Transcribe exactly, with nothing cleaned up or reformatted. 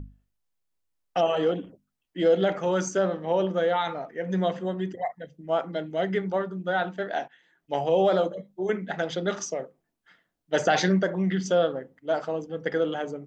اه يقول يقول لك هو السبب، هو اللي ضيعنا يا ابني. ما في مية واحنا في المه- ما المهاجم برضه مضيع الفرقه. ما هو لو جاب جون احنا مش هنخسر، بس عشان انت جون جه بسببك، لا خلاص بقى انت كده اللي هزمت.